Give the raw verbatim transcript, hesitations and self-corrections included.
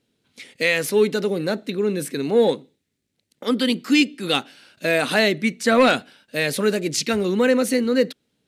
えー、そういったところになってくるんですけども、本当にクイックが、えー、速いピッチャーは、えー、それだけ時間が生まれませんので、